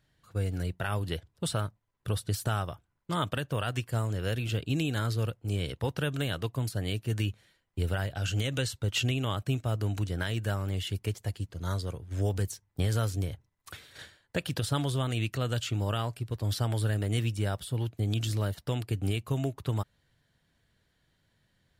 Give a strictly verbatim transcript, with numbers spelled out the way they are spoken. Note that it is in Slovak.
vojennej pravde. To sa proste stáva. No a preto radikálne verí, že iný názor nie je potrebný a dokonca niekedy je vraj až nebezpečný, no a tým pádom bude najideálnejšie, keď takýto názor vôbec nezaznie. Takíto samozvaní vykladači morálky potom samozrejme nevidia absolútne nič zlé v tom, keď niekomu, kto má